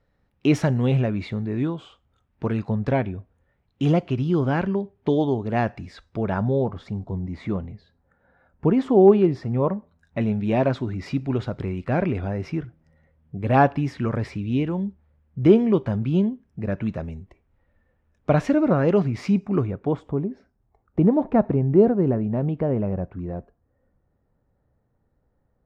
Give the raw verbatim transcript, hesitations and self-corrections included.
Esa no es la visión de Dios. Por el contrario, Él ha querido darlo todo gratis, por amor, sin condiciones. Por eso hoy el Señor, al enviar a sus discípulos a predicar, les va a decir: gratis lo recibieron, denlo también gratuitamente. Para ser verdaderos discípulos y apóstoles, tenemos que aprender de la dinámica de la gratuidad.